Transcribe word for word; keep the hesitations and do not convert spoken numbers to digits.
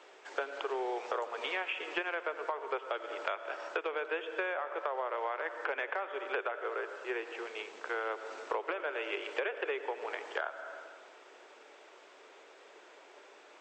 pentru România și, în genere, pentru pactul de stabilitate. Se dovedește a câta oară oare că necazurile, dacă vreți, regiunii, că problemele ei, interesele ei comune chiar,